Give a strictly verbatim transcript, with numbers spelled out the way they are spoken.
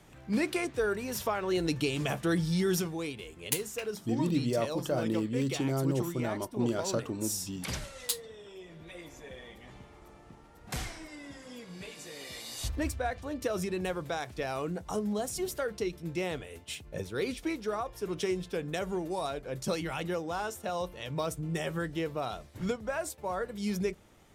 Nikkei thirty is finally in the game after years of waiting, and his set is full of details like a pickaxe which reacts to opponents. Nick's backblink tells you to never back down unless you start taking damage. As your H P drops, it'll change to never what until you're on your last health and must never give up. The best part of using Nick